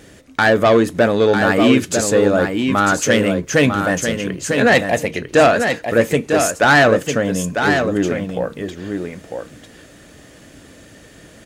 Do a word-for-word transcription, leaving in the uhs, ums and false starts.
I've always been a little naive to say, like, Ma, training training prevents injuries. And I think it does. But I think the style of training is really important.